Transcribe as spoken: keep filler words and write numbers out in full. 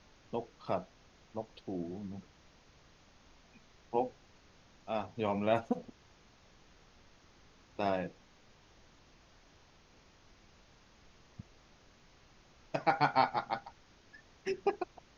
นกขัดนกถูนกครกอ่ะยอมแล้วได้